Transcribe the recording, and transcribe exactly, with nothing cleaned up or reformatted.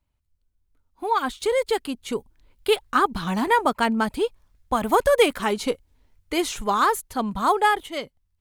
હું આશ્ચર્યચકિત છું કે આ ભાડાના મકાનમાંથી પર્વતો દેખાય છે. તે શ્વાસ થંભાવનાર છે!